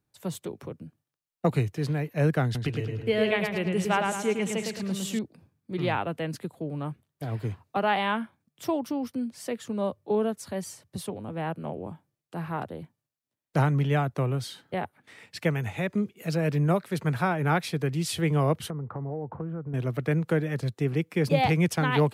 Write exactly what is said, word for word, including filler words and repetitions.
forstå på den. Okay, det er sådan en adgangsbillet. Det er adgangsbillet. Det svarer til cirka seks komma syv milliarder danske kroner. Ja, okay. Og der er to tusind seks hundrede otteogtres personer verden over, der har det. Der har en milliard dollars. Ja. Skal man have dem? Altså er det nok, hvis man har en aktie, der lige svinger op, så man kommer over og krydser den? Eller hvordan gør det? Altså, det er vel ikke sådan en ja, pengetank,